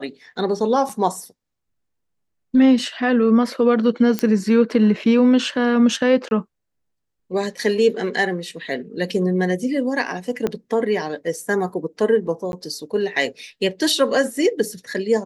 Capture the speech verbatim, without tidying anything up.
انا بطلعه في مصر. ماشي، حلو. مصفى برضو تنزل الزيوت اللي فيه ومش ه... مش هيطرى. وهتخليه يبقى مقرمش وحلو. لكن المناديل الورق على فكرة بتطري على السمك وبتطري البطاطس وكل حاجة. هي بتشرب قصدي زيت بس بتخليها